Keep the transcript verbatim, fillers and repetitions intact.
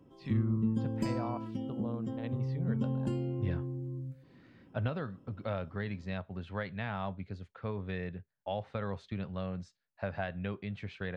to to pay off the loan any sooner than that. Yeah. Another uh, great example is right now, because of COVID, all federal student loans have had no interest rate